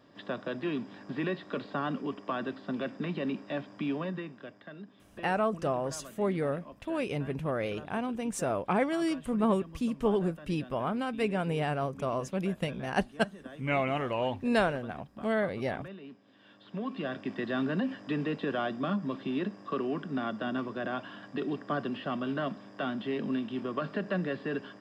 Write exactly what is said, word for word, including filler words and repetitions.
Adult dolls for your toy inventory. I don't think so. I really promote people with people. I'm not big on the adult dolls. What do you think, Matt? No, not at all. No, no, no. We're, yeah. ਸਮੂਹ ਤਿਆਰ ਕੀਤੇ ਜਾਂਗਨ ਜਿੰਦੇ ਚ ਰਾਜਮਾ ਮਖੀਰ ਖਰੋਟ ਨਾਰਦਾਨਾ ਵਗੈਰਾ ਦੇ ਉਤਪਾदन शामिल न तां जे उनेंगी व्यवस्थित ढंगै सिर